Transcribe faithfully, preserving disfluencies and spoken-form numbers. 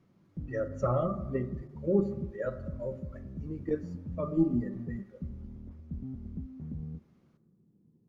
Der Zar legte großen Wert auf ein inniges Familienleben.